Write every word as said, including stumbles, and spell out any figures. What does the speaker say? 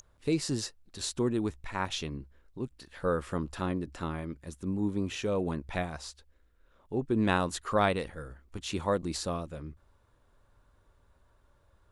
Faces distorted with passion looked at her from time to time as the moving show went past. Open mouths cried at her, but she hardly saw them.